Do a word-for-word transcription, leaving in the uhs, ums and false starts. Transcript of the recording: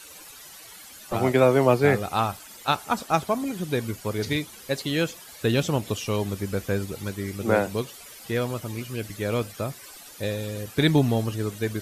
Θα πούμε και τα δύο μαζί. Αλλά, α, α, ας, ας πάμε λίγο στο Day Before, γιατί έτσι κι αλλιώς τελειώσαμε από το show με την Bethesda, με, τη, με το ναι. Xbox και είπαμε θα μιλήσουμε για επικαιρότητα. Ε, πριν μπούμε όμως για το Day